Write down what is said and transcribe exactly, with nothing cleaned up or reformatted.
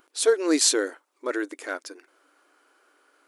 "Certainly, sir," muttered the captain.